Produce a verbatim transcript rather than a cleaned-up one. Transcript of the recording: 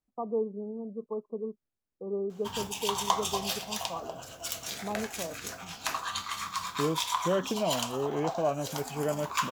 poderzinho depois que ele, ele deixou de ter videogame de console. Minecraft. Eu, pior que não, eu, eu ia falar, não, eu comecei a jogar no Xbox.